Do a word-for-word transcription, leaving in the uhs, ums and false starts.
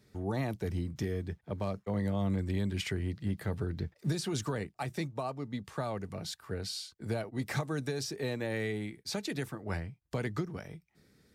rant that he did about going on in the industry he, he covered. This was great. I think Bob would be proud of us, Chris, that we covered this in a such a different way, but a good way.